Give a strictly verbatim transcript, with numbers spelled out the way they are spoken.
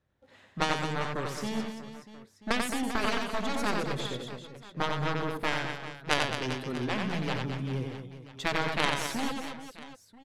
مردم پرسید مسیح باید کجا زاده بشه؟ با آنها گفتند در بیت الله یهودیه، چرا که از سوی